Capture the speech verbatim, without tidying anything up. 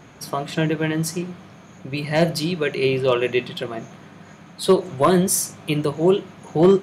It's functional dependency. We have G, but A is already determined. So once in the whole whole